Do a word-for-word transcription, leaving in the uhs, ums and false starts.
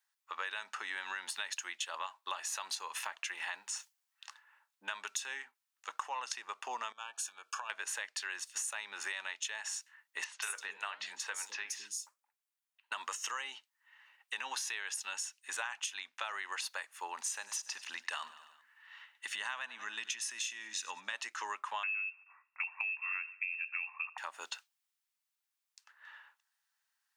but they don't put you in rooms next to each other like some sort of factory hens. Number two, the quality of the porno mags in the private sector is the same as the N H S. It's still a bit nineteen seventies. Number three, in all seriousness, is actually very respectful and sensitively done. If you have any religious issues or medical requirements, covered.